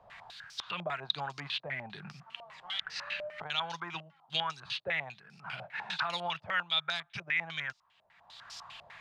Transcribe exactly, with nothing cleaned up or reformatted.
somebody's going to be standing. Friend, I want to be the one that's standing. I don't want to turn my back to the enemy.